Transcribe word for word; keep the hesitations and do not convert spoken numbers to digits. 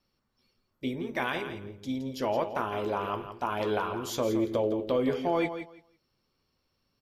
點解唔見左大欖大欖隧道對開